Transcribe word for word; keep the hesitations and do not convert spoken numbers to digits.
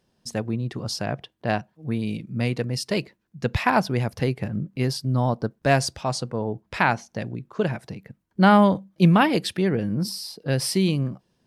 that we need to accept that we made a mistake. The path we have taken is not the best possible path that we could have taken. Now, in my experience, uh, seeing